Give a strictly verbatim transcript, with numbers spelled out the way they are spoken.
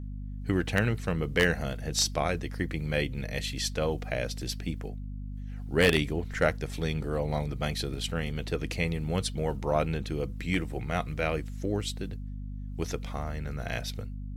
who returning from a bear hunt had spied the creeping maiden as she stole past his people. Red Eagle tracked the fleeing girl along the banks of the stream until the canyon once more broadened into a beautiful mountain valley forested with the pine and the aspen.